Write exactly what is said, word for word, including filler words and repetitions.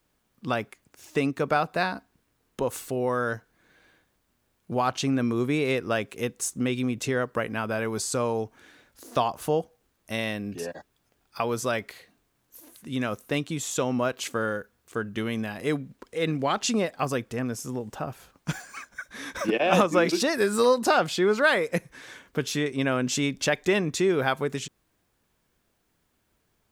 like think about that before watching the movie. It like it's making me tear up right now that it was so thoughtful, and yeah. I was like, you know, thank you so much for for doing that. It and watching it, I was like, damn, this is a little tough. Yeah, I was dude. like, shit, this is a little tough. She was right, but she, you know, and she checked in too halfway through.